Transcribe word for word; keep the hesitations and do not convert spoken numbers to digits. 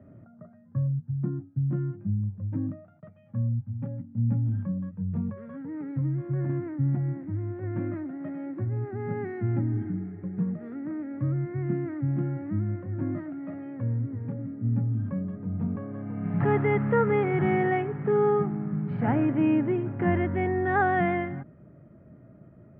तो मेरे लिए तू शायरी भी कर देना है,